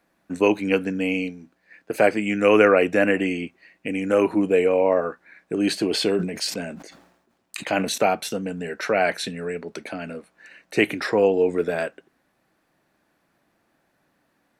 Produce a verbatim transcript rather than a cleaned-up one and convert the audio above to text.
invoking of the name, the fact that you know their identity and you know who they are, at least to a certain extent, kind of stops them in their tracks, and you're able to kind of take control over that